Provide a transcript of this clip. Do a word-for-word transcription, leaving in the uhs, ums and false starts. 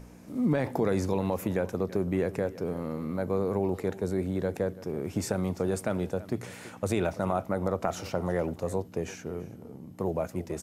Mekkora izgalommal figyelted a többieket, meg a róluk érkező híreket, hiszen, mint ahogy ezt említettük, az élet nem állt meg, mert a társaság meg elutazott, és próbált vitéz